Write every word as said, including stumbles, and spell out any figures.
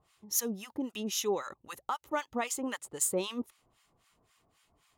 so you can be sure with upfront pricing that's the same